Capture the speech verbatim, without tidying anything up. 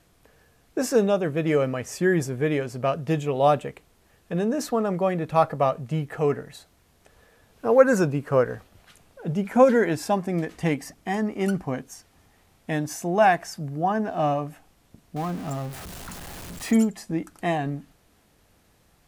This is another video in my series of videos about digital logic, and in this one I'm going to talk about decoders. Now, what is a decoder? A decoder is something that takes n inputs and selects one of one of two to the n